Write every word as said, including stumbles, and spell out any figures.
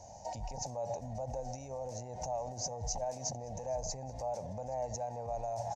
की किस्मत बदल दी और ये था उन्नीस सौ छियालीस में दरिया सिंध पर बनाए जाने वाला